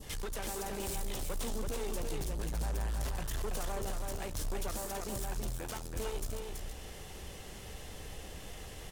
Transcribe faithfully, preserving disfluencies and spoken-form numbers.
Uchagalani, Watugutu, Utagala, Utagala, Utagala, Utagala,